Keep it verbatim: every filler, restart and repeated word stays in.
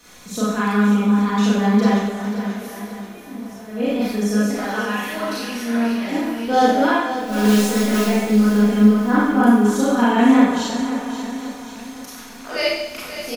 سخنرانی منحل شدن جشنواره اختصاص دادگاه برای استدلال مدافع متهم و روسو خبر نداشتند.